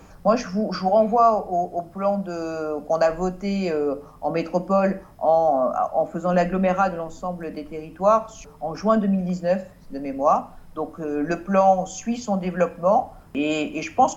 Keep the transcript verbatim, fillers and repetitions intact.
Moi, je vous, je vous renvoie au, au plan de, qu'on a voté euh, en métropole en, en faisant l'agglomérat de l'ensemble des territoires en juin deux mille dix-neuf, de mémoire. Donc, euh, le plan suit son développement et, et je pense